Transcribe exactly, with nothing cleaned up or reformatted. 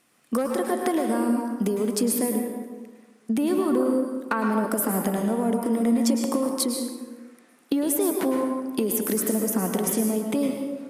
గోత్రకర్తలుగా దేవుడు చేశాడు. దేవుడు ఆమెను ఒక సాధనంగా వాడుకున్నాడని చెప్పుకోవచ్చు. యోసేపు యేసుక్రీస్తునకు సాదృశ్యమైతే